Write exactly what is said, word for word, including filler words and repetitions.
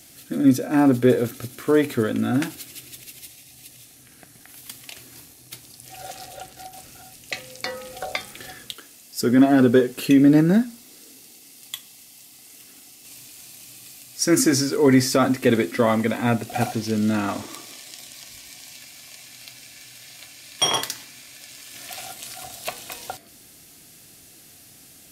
I think we need to add a bit of paprika in there. So we're going to add a bit of cumin in there. Since this is already starting to get a bit dry, I'm going to add the peppers in now.